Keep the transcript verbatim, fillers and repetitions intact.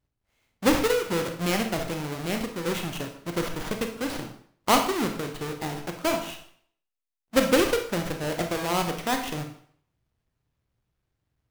This can include manifesting a romantic relationship with a specific person, often referred to as a crush. The basic principle of the law of attraction